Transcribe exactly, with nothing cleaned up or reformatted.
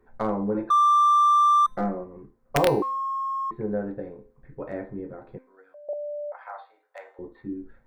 Um, when it um oh, this is another thing people ask me about Kim Burrell, how she's able to